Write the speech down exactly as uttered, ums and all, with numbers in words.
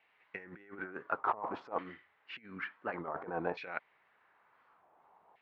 and be able to accomplish something huge like knocking down that shot.